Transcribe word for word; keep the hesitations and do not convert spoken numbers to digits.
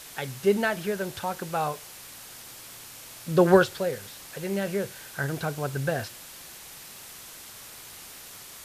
I did not hear them talk about the worst players. I did not hear. I heard them talk about the best.